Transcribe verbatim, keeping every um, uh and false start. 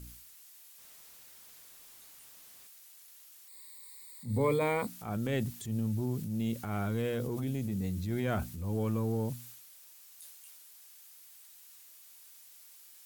Bọ́lá Ahmed Tinubu ni ààrẹ orílẹ̀-èdè Nàìjíríà lọ́wọ́lọ́wọ́.